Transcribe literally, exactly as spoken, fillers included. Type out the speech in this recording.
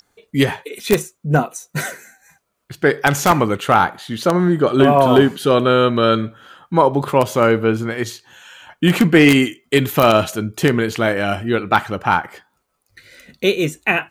Yeah. It's just nuts. It's big, and some of the tracks, you some of them you got loop to oh. loops on them and multiple crossovers, and it's you could be in first, and two minutes later you're at the back of the pack. It is